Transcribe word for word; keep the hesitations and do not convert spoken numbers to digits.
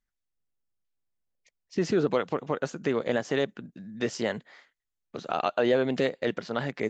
Sí, sí, o sea, por, por- por eso te digo, en la serie decían, pues a- había obviamente el personaje que